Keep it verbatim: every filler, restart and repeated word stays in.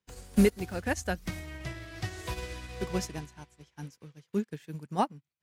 Mit Nicole Köster. Ich begrüße ganz herzlich Hans-Ulrich Rühlke. Schönen guten Morgen.